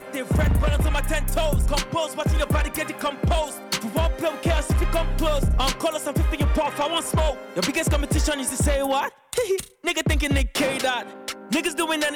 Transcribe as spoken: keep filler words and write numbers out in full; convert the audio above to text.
They red banners on my ten toes. Compose, watching your body get decomposed. If you want play with chaos, if you come close. On colors, I'm fifty your puff, I want smoke. Your biggest competition is to say what? Nigga thinking they K that. Niggas doing that.